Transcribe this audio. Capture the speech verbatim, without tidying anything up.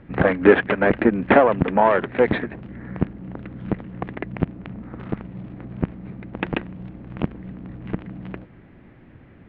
thing disconnected and tell them tomorrow to fix it.